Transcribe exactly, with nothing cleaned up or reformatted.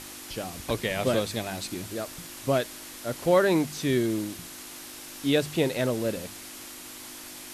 job. Okay, that's but, what I was going to ask you. Yep. But according to E S P N Analytics,